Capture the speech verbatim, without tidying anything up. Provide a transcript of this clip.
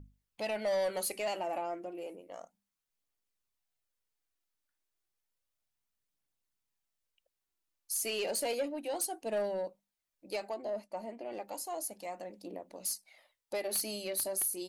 Pero no, no se queda ladrándole ni nada. Sí, o sea, ella es bullosa, pero ya cuando estás dentro de la casa se queda tranquila, pues. Pero sí, o sea, sí.